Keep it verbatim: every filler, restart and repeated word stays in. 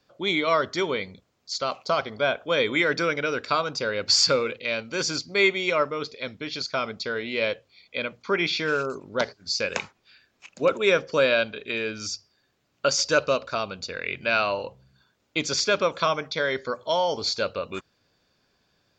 We are doing, stop talking that way, we are doing another commentary episode, and this is maybe our most ambitious commentary yet, and I'm pretty sure record-setting. What we have planned is a step-up commentary. Now, it's a step-up commentary for all the step-up movies.